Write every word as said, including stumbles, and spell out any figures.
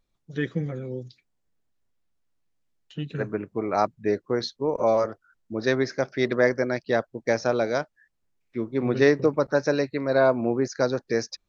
देखूंगा जरूर। ठीक अरे है। बिल्कुल आप देखो इसको, और मुझे भी इसका फीडबैक देना कि आपको कैसा लगा, क्योंकि मुझे ही बिल्कुल। तो पता चले कि मेरा मूवीज का जो टेस्ट